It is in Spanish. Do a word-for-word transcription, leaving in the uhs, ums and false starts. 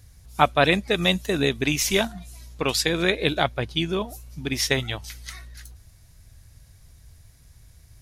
Aparentemente de Bricia procede el apellido Briceño.